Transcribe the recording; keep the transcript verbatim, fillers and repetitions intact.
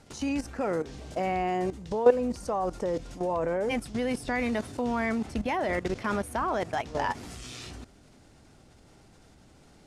cheese curd and boiling salted water. It's really starting to form together to become a solid like that.